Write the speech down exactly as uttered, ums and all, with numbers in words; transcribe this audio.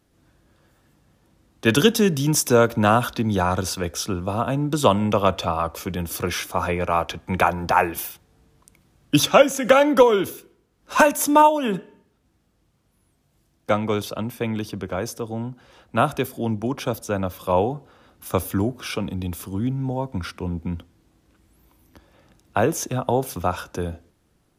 Der dritte Dienstag nach dem Jahreswechsel war ein besonderer Tag für den frisch verheirateten Gandalf. »Ich heiße Gangolf!« »Halt's Maul!« Gangolfs anfängliche Begeisterung nach der frohen Botschaft seiner Frau verflog schon in den frühen Morgenstunden. Als er aufwachte,